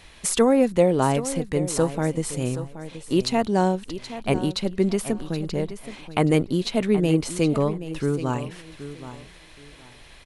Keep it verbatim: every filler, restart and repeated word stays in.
The story of their lives had been so far the same. Each had loved, and each had been disappointed, and then each had remained single through life.